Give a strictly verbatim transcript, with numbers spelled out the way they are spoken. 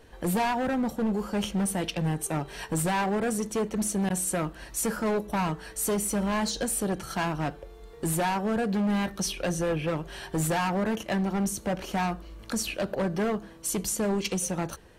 Zağora mıxungu xelhme saç'enatsa, zağora zıtetım sınası, sıxeuqa, sesiğaş'e sırıtxağap. Zağora dunayar qısş'ezejjığ, zağora l'enğam sıpeplağ, qısş'ek'odığ, sipseuç esiğat.